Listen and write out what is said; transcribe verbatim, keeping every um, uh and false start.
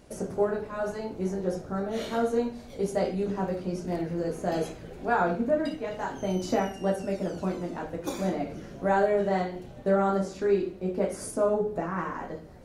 Supportive housing isn't just permanent housing, it's that you have a case manager that says, wow, you better get that thing checked, let's make an appointment at the clinic. Rather than they're on the street, it gets so bad